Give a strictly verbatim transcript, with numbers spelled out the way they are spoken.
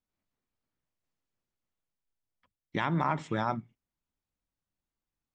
يا عم عارفه يا عم.